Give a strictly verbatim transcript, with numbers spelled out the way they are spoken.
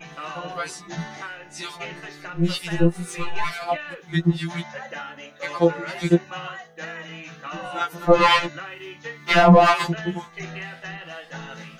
Nicht wieder das mit Juli. Er kommt wieder. Er war